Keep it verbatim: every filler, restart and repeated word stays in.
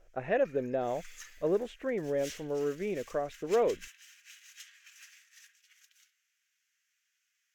Ahead of them now, a little stream ran from a ravine across the road.